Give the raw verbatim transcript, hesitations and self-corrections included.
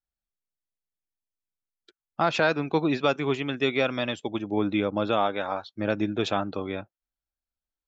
हाँ, शायद उनको इस बात की खुशी मिलती है कि यार मैंने इसको कुछ बोल दिया, मजा आ गया, हाँ मेरा दिल तो शांत हो गया।